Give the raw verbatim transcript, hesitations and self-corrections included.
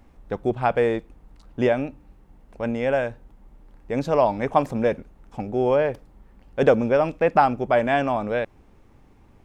เดี๋ยวกูพาไปเลี้ยงวันนี้เลยเลี้ยงฉลองในความสำเร็จของกูเว้ยแล้วเดี๋ยวมึงก็ต้องได้ตามกูไปแน่นอนเว้ย